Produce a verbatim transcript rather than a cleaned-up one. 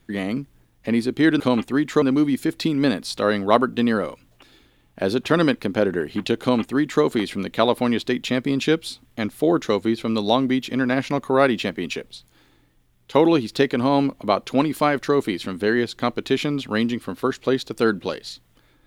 gang, and he's appeared in home three trophies in the movie fifteen minutes, starring Robert De Niro. As a tournament competitor, he took home three trophies from the California State Championships and four trophies from the Long Beach International Karate Championships. Total, he's taken home about twenty-five trophies from various competitions, ranging from first place to third place.